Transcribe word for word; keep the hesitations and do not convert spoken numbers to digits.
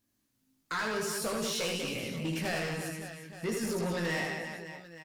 I was so shaken because this is a woman that